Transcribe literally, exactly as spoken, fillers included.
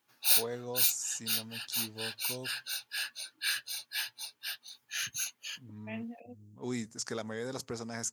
juegos, si no me equivoco. Mm, uy, es que la mayoría de los personajes